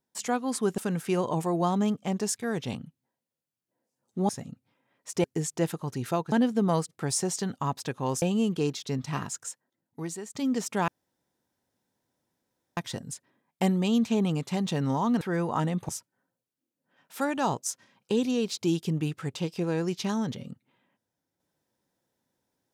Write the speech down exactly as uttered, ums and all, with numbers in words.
Struggles with often feel overwhelming and discouraging. One state is difficulty focus. One of the most persistent obstacles is staying engaged in tasks, resisting distractions, and maintaining attention long and through on impulse. For adults, A D H D can be particularly challenging.